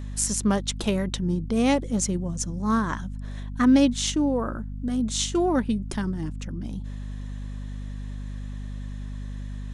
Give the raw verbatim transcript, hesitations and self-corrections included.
as much cared to me dead as he was alive. I made sure, made sure he'd come after me.